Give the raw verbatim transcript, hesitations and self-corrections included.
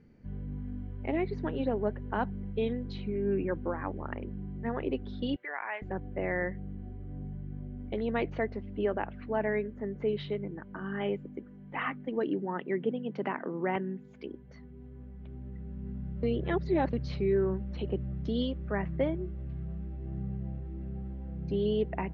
And I just want you to look up into your brow line. And I want you to keep your eyes up there. And you might start to feel that fluttering sensation in the eyes. It's exactly what you want. You're getting into that R E M state. We also have to take a deep breath in, deep exhale.